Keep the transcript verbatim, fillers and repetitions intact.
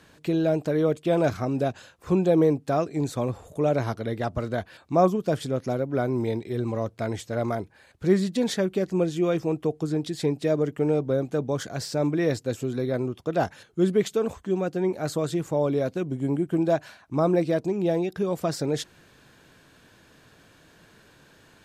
vakillantirayotgani hamda fundamental inson huquqlari haqida gapirdi. Mavzu tafsilotlari bilan men Elmurod tanishtiraman. Prezident Shavkat Mirziyoyev o'n to'qqizinchi sentyabr kuni B M T Bosh Assambleyasida so'zlagan nutqida O'zbekiston hukumatining asosiy faoliyati bugungi kunda mamlakatning yangi qiyofasini